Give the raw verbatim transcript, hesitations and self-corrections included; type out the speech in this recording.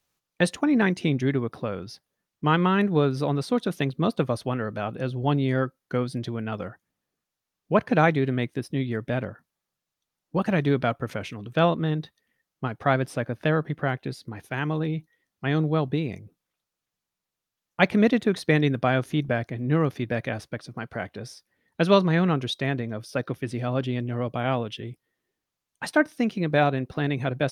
As twenty nineteen drew to a close, my mind was on the sorts of things most of us wonder about as one year goes into another. What could I do to make this new year better? What could I do about professional development, my private psychotherapy practice, my family, my own well being? I committed to expanding the biofeedback and neurofeedback aspects of my practice, as well as my own understanding of psychophysiology and neurobiology. I started thinking about and planning how to best